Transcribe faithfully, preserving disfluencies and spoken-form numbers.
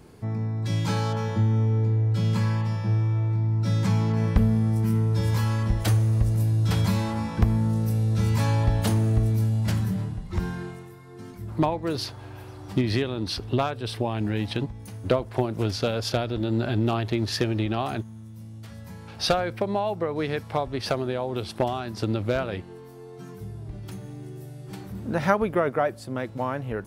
Marlborough's New Zealand's largest wine region. Dog Point was uh, started in, in nineteen seventy-nine. So for Marlborough we had probably some of the oldest vines in the valley. How we grow grapes and make wine here